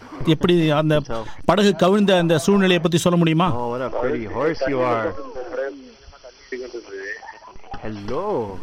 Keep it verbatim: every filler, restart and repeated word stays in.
எப்படி அந்த படகு கவிழ்ந்த அந்த சூழ்நிலையை பற்றி சொல்ல முடியுமா? Hello.